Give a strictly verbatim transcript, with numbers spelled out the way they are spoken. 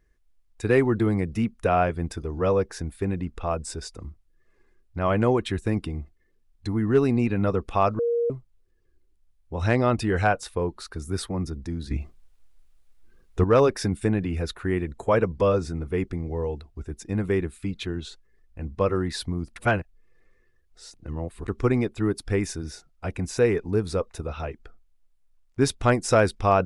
Today we're doing a deep dive into the RELX Infinity Pod system. Now I know what you're thinking. Do we really need another pod review? Well, hang on to your hats, folks, because this one's a doozy. The RELX Infinity has created quite a buzz in the vaping world with its innovative features and buttery smooth. After putting it through its paces, I can say it lives up to the hype. This pint-sized pod